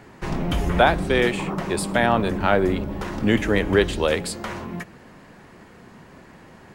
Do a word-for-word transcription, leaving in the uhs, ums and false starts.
That fish is found in highly nutrient-rich lakes.